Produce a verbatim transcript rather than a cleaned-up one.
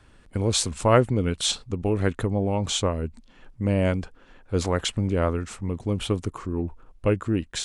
In less than five minutes, the boat had come alongside, manned, as Lexman gathered from a glimpse of the crew, by Greeks.